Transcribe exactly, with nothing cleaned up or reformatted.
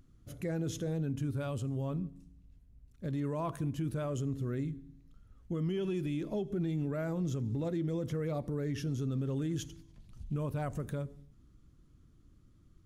Afghanistan in two thousand one and Iraq in two thousand three were merely the opening rounds of bloody military operations in the Middle East, North Africa,